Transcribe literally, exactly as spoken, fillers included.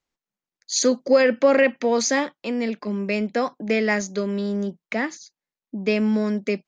Su cuerpo reposa en el convento de las dominicas de Montepío.